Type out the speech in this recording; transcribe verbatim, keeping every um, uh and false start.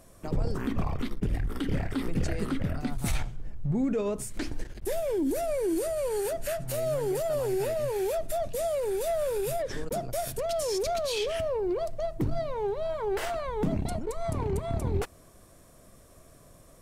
Kapal. Pencet. Aha. Budots.